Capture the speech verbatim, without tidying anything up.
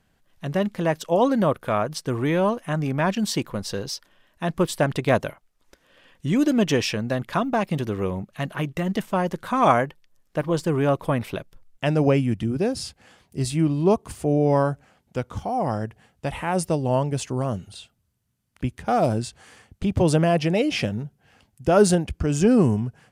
and then collects all the note cards, the real and the imagined sequences, and puts them together. You, the magician, then come back into the room and identify the card that was the real coin flip. And the way you do this is you look for the card that has the longest runs, because people's imagination doesn't presume